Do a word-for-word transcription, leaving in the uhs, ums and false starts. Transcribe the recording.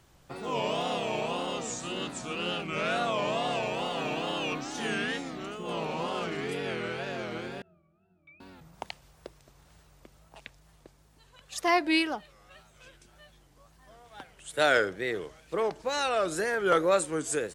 Šta je bilo? Šta je bilo? Propala zemlja, gospođice.